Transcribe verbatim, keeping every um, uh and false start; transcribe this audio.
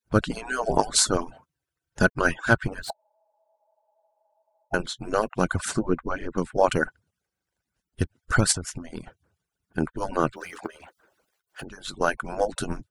But you know also that my happiness comes not like a fluid wave of water. It presseth me, and will not leave me, and is like molten